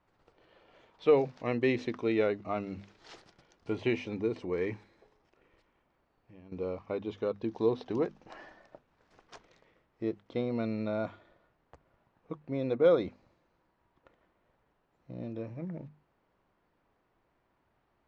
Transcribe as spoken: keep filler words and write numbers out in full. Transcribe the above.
So I'm basically I, I'm positioned this way, and uh, I just got too close to it. It came and uh, hooked me in the belly, and uh, I don't know.